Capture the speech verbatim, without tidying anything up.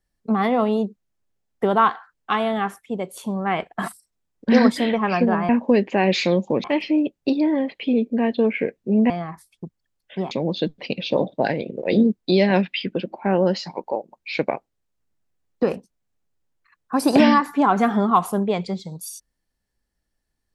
蛮容易得到 I N F P 的青睐的，因为我身边还蛮多 是应该 I N F P 会在生活，但是 E N F P 应该就是应该 Yeah，中是挺受欢迎的，因为 E N F P 不是快乐小狗嘛，是吧？对，而且 E N F P 好像很好分辨，真神奇。